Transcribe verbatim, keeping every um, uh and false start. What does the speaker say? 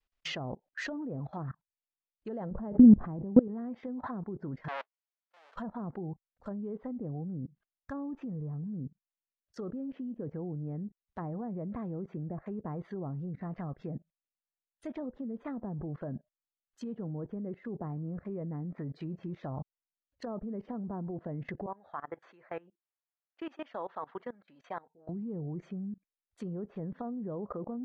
手双联画，由两块并排的未拉伸画布组成。块画布宽约 三点五米，高近两米。左边是一九九五年百万人大游行的黑白丝网印刷照片。在照片的下半部分，接踵摩肩的数百名黑人男子举起手。照片的上半部分是光滑的漆黑，这些手仿佛正举向无月无星，仅由前方柔和光